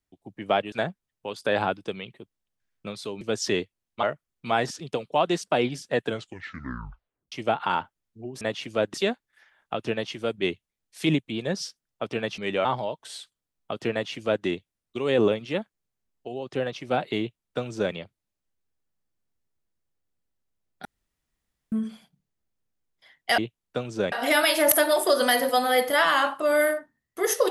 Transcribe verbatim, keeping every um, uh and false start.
ocupe vários, né? Posso estar errado também, que eu não sou, vai ser maior. Mas, então, qual desses países é transcontinente? Alternativa A, Rússia. Alternativa D, alternativa B, Filipinas. Alternativa melhor, Marrocos. Alternativa D, Groenlândia. Ou alternativa E, Tanzânia. Hum. E Tanzânia. Realmente, essa está confusa, mas eu vou na letra A por, por chute.